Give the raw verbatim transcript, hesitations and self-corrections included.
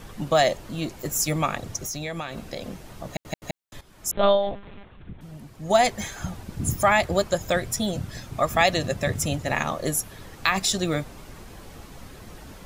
but you, it's your mind. It's in your mind thing. Okay. So what Friday, what the thirteenth or Friday the thirteenth now is actually re